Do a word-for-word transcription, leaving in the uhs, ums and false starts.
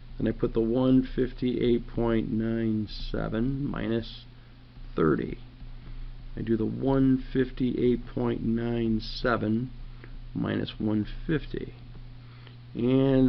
and I put the one fifty-eight point nine seven minus thirty. I do the one fifty-eight point nine seven minus one fifty. And